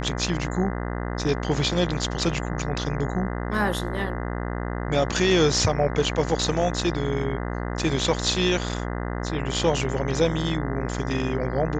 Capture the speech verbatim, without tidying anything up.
objectif du coup, c'est d'être professionnel, donc c'est pour ça du coup que je m'entraîne beaucoup. Ah, génial. Mais après, euh, ça m'empêche pas forcément, tu sais, de, tu sais, de sortir. Tu sais, le soir, je vais voir mes amis ou on fait des, on va en